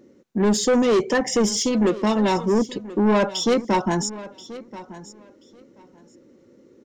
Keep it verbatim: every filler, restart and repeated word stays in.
Le sommet est accessible par la route ou à pied par un ski.